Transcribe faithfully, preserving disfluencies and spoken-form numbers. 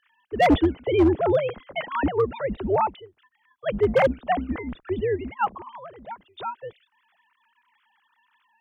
The bench was sitting with police, and on it were prints of Watson, like the dead specimens preserved in alcohol at a doctor's office.